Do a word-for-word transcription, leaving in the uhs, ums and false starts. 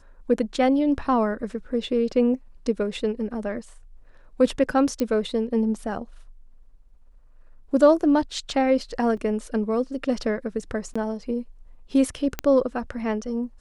with a genuine power of appreciating devotion in others, which becomes devotion in himself. With all the much-cherished elegance and worldly glitter of his personality, he is capable of apprehending,